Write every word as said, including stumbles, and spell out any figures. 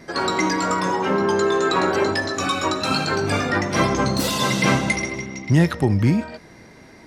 Μια εκπομπή